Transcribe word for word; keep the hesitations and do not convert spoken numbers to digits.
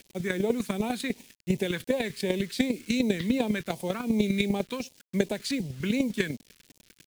Διαλιόλου Θανάση, η τελευταία εξέλιξη είναι μία μεταφορά μηνύματος μεταξύ Μπλίνκεν